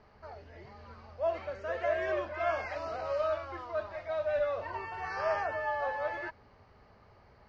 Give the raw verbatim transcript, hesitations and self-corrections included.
Ô, Lucas, sai daí, Lucas! Agora o bicho vai pegar, velho!